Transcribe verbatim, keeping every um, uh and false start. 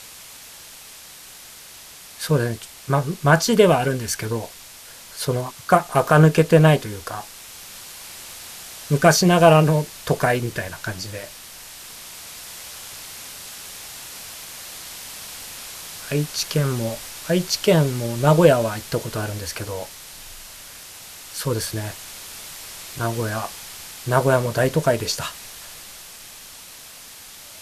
そうですね。ま、町ではあるんですけど、その赤、垢抜けてないというか、昔ながらの都会みたいな感じで。愛知県も、愛知県も名古屋は行ったことあるんですけど、そうですね。名古屋、名古屋も大都会でした。